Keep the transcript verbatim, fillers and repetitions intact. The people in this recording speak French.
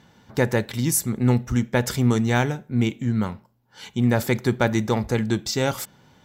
Cataclysme non plus patrimonial, mais humain. Il n'affecte pas des dentelles de pierre